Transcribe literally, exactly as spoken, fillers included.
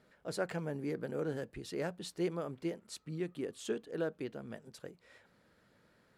Og så kan man ved hjælp af noget, der hedder P C R, bestemme, om den spire giver et sødt eller et bitter mandeltræ.